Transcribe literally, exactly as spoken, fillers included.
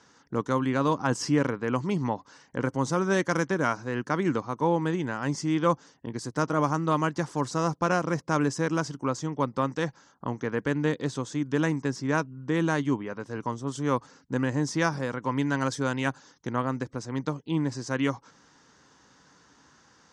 lo que ha obligado al cierre de los mismos. El responsable de carreteras del Cabildo, Jacobo Medina, ha incidido en que se está trabajando a marchas forzadas para restablecer la circulación cuanto antes, aunque depende, eso sí, de la intensidad de la lluvia. Desde el Consorcio de Emergencias eh, recomiendan a la ciudadanía que no hagan desplazamientos innecesarios